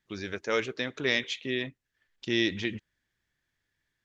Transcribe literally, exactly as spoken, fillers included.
Inclusive, até hoje eu tenho cliente que, que de,